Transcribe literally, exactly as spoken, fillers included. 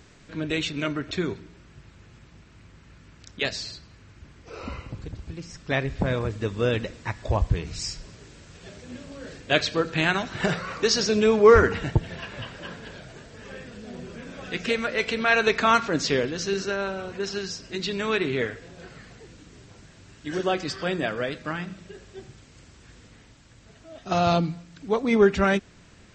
Recommendation number two. Yes. Could you please clarify what the word aquapes? That's a new word. Expert panel? This is a new word. It came it came out of the conference here. This is uh, this is ingenuity here. You would like to explain that, right, Brian? Um, what we were trying